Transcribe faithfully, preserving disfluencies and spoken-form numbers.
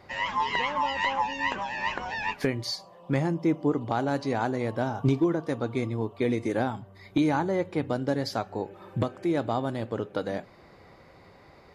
Friends, ಮೆಹಂತಿಪುರ್ Balaji ಆಲಯದ ನಿಗೂಢತೆ ಬಗ್ಗೆ ನೀವು ಕೇಳಿದ್ದೀರಾ? ಈ ಆಲಯಕ್ಕೆ ಬಂದರೆ ಸಾಕು ಭಕ್ತಿಯ ಭಾವನೆ ಬರುತ್ತದೆ.